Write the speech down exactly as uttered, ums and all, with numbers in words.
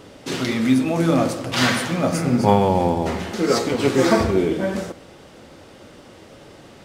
여기水모리오나 그냥 생각났어요. 어.